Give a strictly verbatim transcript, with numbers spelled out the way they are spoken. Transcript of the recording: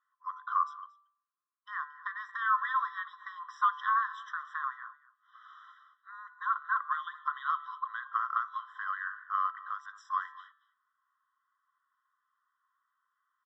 on the cosmos. Yeah, and is there really anything such as true failure? Mm, not, not really. I mean, I welcome it. I, I love failure uh, because it's like